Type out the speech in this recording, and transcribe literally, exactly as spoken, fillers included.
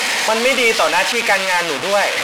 มันไม่ดีต่อหน้าที่การงานหนูด้วย